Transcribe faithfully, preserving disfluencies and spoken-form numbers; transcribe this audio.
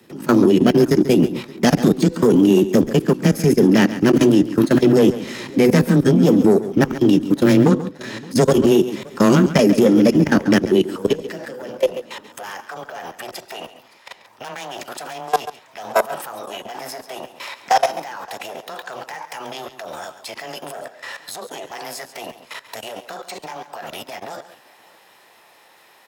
Phòng Ủy ban nhân dân tỉnh đã tổ chức hội nghị tổng kết công tác xây dựng Đảng năm hai nghìn không trăm hai mươi, đề ra phương hướng nhiệm vụ năm hai nghìn không trăm hai mươi mốt. Dự hội nghị có đại diện lãnh đạo Đảng ủy khối các cơ quan tỉnh và công đoàn viên chức tỉnh. Năm hai nghìn không trăm hai mươi, Đảng bộ Văn phòng Ủy ban nhân dân tỉnh đã lãnh đạo thực hiện tốt công tác tham mưu tổng hợp trên các lĩnh vực, giúp Ủy ban nhân dân tỉnh thực hiện tốt chức năng quản lý nhà nước.